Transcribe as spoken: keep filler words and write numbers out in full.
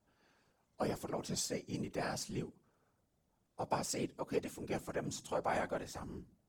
og jeg får lov til at se ind i deres liv, og bare se, okay, det fungerer for dem, så tror jeg bare, jeg gør det samme.